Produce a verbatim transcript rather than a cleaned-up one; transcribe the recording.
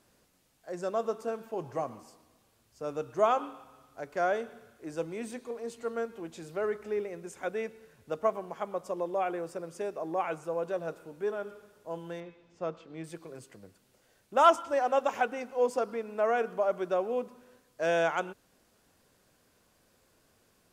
is another term for drums. So the drum, okay, is a musical instrument which is very clearly in this hadith. The Prophet Muhammad sallallahu alayhi wa sallam said, Allah Azza wa Jal had forbidden on me such musical instrument. Lastly, another hadith also been narrated by Abu Dawood. Uh,